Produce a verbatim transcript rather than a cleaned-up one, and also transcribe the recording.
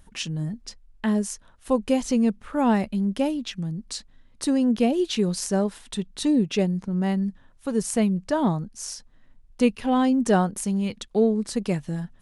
fortunate as forgetting a prior engagement to engage yourself to two gentlemen for the same dance, decline dancing it altogether